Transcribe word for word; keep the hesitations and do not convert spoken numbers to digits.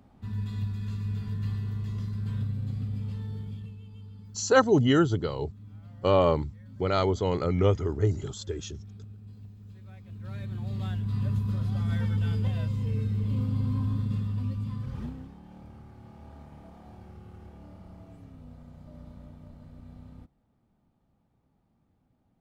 Several years ago, um, when I was on another radio station,